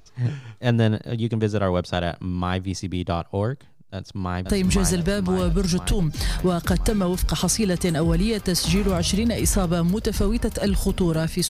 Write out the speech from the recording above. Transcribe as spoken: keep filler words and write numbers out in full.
And then you can visit our website at my v c b dot org. تم جاز الباب وبرج الثوم. وقد تم وفق حصيلة أولية تسجيل عشرين إصابة متفاوتة الخطورة في